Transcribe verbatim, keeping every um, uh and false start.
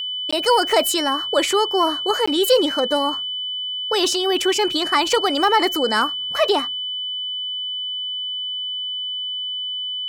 别跟我客气了，我说过我很理解你河东，我也是因为出身贫寒受过你妈妈的阻挠。快点！